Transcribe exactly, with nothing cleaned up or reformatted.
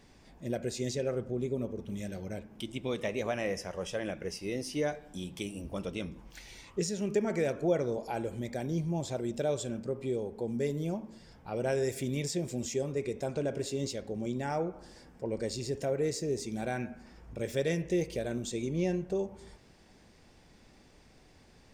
en la Presidencia de la República una oportunidad laboral. ¿Qué tipo de tareas van a desarrollar en la Presidencia y qué, en cuánto tiempo? Ese es un tema que, de acuerdo a los mecanismos arbitrados en el propio convenio, habrá de definirse en función de que tanto la Presidencia como I N A U, por lo que allí se establece, designarán referentes que harán un seguimiento.